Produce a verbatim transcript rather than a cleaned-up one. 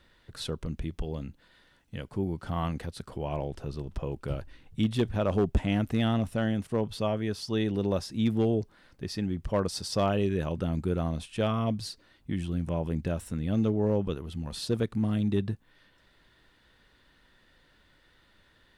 Serpent people, and you know, Kukulkan, Quetzalcoatl, Tezcatlipoca. Egypt had a whole pantheon of Therianthropes, obviously, a little less evil. They seemed to be part of society. They held down good, honest jobs, usually involving death in the underworld, but it was more civic-minded.